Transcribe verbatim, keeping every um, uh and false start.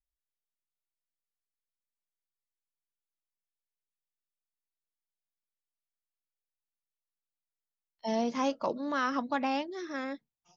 Ê, thấy cũng ờ, không có đáng á ha.